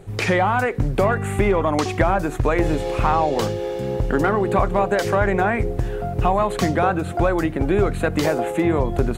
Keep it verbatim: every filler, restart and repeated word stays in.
chaotic, dark field on which God displays His power. Remember we talked about that Friday night? How else can God display what He can do except He has a field to display